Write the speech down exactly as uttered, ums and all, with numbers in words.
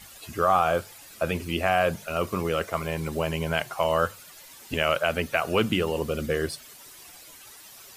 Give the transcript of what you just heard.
to drive. I think if you had an open wheeler coming in and winning in that car, you know, I think that would be a little bit embarrassing.